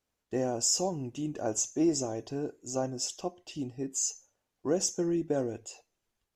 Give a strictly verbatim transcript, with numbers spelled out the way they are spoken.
Der Song dient als B-Seite seines Top-Ten-Hits "Raspberry Beret".